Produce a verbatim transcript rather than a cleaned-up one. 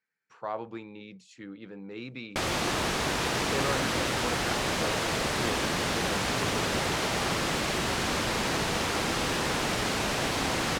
probably need to even maybe